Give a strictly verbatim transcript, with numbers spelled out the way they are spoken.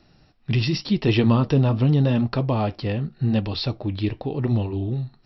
Když zjistíte, že máte na vlněném kabátě nebo saku dírku od molů,